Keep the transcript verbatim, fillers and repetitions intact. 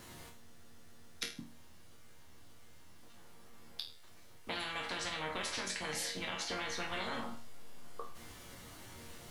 I don't know if there's any more questions because you asked the right way well.